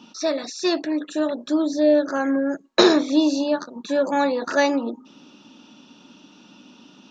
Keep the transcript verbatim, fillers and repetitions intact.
C'est la sépulture d'Ouzerhamon, vizir durant les règnes